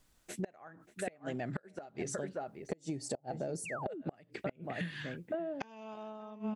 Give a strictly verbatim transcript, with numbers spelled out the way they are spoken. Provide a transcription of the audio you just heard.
that aren't family members, obviously, obviously, because you still have those, still have like me, like me. Um,